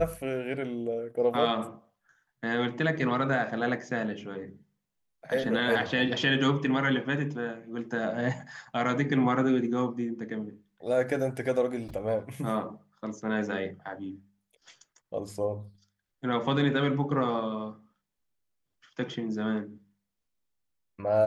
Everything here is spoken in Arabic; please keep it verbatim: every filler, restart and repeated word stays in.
لف غير الكرافات. اه انا قلت لك المره ده هخليها لك سهله شويه، عشان حلو انا حلو عشان حلو. عشان جاوبت المره اللي فاتت، فقلت اراضيك المره دي وتجاوب دي انت كمان. لا كده انت كده راجل تمام. اه خلص انا زعيم حبيبي. خلصان. لو فاضي نتقابل بكره، شفتكش من زمان. ما